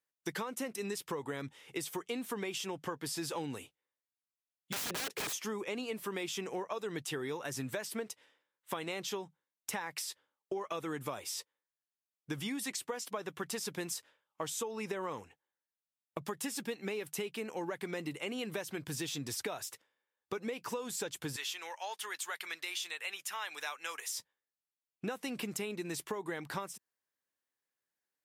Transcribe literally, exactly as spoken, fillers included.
The content in this program is for informational purposes only. You should not construe any information or other material as investment, financial, tax, or other advice. The views expressed by the participants are solely their own. A participant may have taken or recommended any investment position discussed, but may close such position or alter its recommendation at any time without notice. Nothing contained in this program constitutes